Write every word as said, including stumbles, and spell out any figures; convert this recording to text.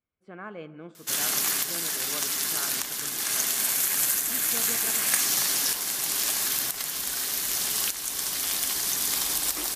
È non superare il bisogno dei ruoli sociali secondo il